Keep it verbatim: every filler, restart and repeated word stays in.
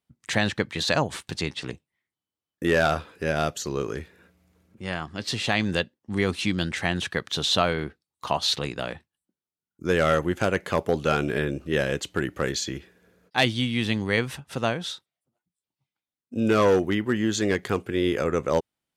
transcript yourself, potentially. Yeah, yeah, absolutely. Yeah, it's a shame that real human transcripts are so costly, though. They are. We've had a couple done, and yeah, it's pretty pricey. Are you using Rev for those? No, we were using a company out of El